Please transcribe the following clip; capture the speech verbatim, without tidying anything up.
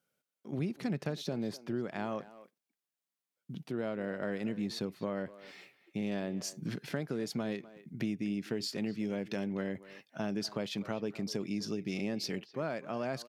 We've kind of touched on this throughout throughout our, our interview so far. And frankly, this might be the first interview I've done where uh, this question probably can so easily be answered. But I'll ask